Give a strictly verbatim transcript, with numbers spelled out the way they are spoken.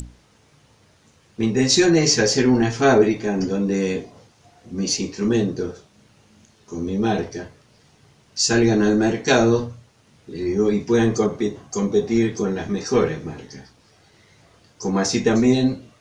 Mi intención es hacer una fábrica en donde mis instrumentos, con mi marca, salgan al mercado, le digo, y puedan competir con las mejores marcas. Como así también